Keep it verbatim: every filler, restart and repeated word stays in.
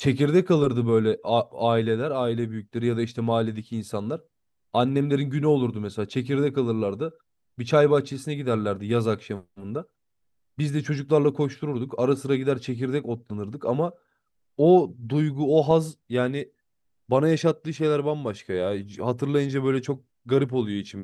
Çekirdek alırdı böyle a- aileler, aile büyükleri ya da işte mahalledeki insanlar. Annemlerin günü olurdu mesela. Çekirdek alırlardı. Bir çay bahçesine giderlerdi yaz akşamında. Biz de çocuklarla koştururduk. Ara sıra gider çekirdek otlanırdık ama o duygu, o haz yani bana yaşattığı şeyler bambaşka ya. Hatırlayınca böyle çok garip oluyor içim